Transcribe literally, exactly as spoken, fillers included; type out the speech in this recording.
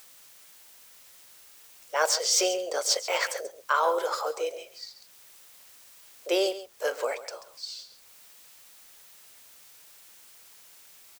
Laat ze zien dat ze echt een oude godin is. Diepe wortels.